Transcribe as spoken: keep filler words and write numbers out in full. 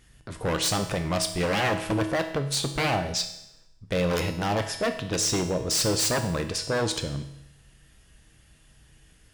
Of course, something must be allowed for the effect of surprise. Bailey had not expected to see what was so suddenly disclosed to him.